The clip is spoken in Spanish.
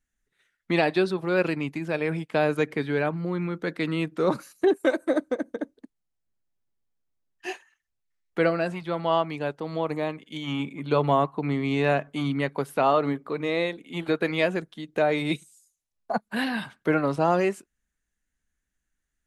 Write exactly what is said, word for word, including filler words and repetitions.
Mira, yo sufro de rinitis alérgica desde que yo era muy, muy pequeñito, pero aún así yo amaba a mi gato Morgan y, y lo amaba con mi vida y me acostaba a dormir con él y lo tenía cerquita y... Pero no sabes,